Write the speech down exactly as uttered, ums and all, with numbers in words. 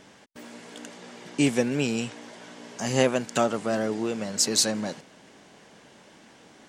Even me, I haven't thought of other women since I met